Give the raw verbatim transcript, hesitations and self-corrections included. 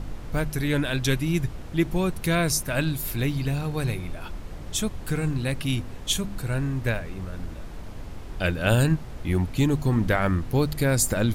باتريون الجديد لبودكاست ألف ليلة وليلة. شكرا لك، شكرا دائما. الآن يمكنكم دعم بودكاست ألف